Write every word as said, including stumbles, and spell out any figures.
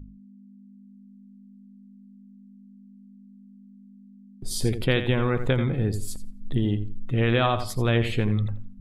Circadian rhythm is the daily oscillation